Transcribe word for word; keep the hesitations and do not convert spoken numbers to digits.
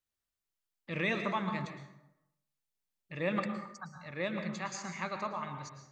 الريال طبعًا ما كانش الريال ما كانش أحسن الريال ما كانش أحسن حاجة طبعًا بس